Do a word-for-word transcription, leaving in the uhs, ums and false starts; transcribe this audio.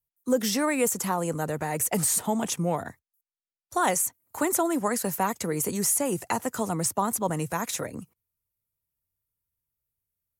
luxurious Italian leather bags, and so much more. Plus, Quince only works with factories that use safe, ethical, and responsible manufacturing.